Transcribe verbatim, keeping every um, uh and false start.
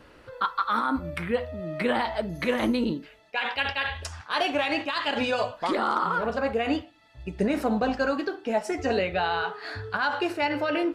आम granny. Cut cut cut. अरे granny क्या कर रही हो? क्या मतलब है ग्रैनी? इतने फंबल करोगी तो कैसे चलेगा? आपकी फैन फॉलोइंग